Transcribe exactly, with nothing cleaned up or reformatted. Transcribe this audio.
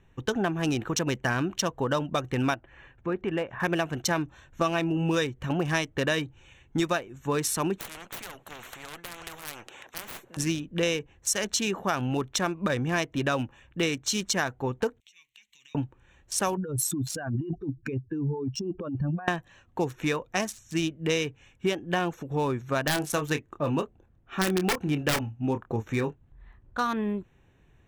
tức năm hai nghìn không trăm mười tám cho cổ đông bằng tiền mặt với tỷ lệ hai mươi lăm phần trăm vào ngày mười tháng mười hai tới đây. Như vậy, với sáu mươi chín triệu cổ phiếu đang lưu hành, giê đê sẽ chi khoảng một trăm bảy mươi hai tỷ đồng để chi trả cổ tức cho các cổ đông. Sau đợt sụt giảm liên tục kể từ hồi trung tuần tháng ba, cổ phiếu ét giê đê hiện đang phục hồi và đang giao dịch ở mức hai mươi mốt nghìn đồng một cổ phiếu. Còn